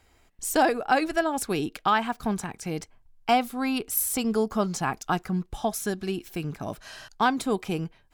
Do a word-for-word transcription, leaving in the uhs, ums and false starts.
So over the last week, I have contacted every single contact I can possibly think of. I'm talking